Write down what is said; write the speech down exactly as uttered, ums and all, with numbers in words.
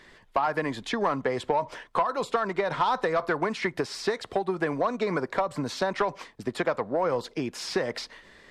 Five innings of two-run baseball. Cardinals starting to get hot. They upped their win streak to six, pulled within one game of the Cubs in the Central as they took out the Royals eight six.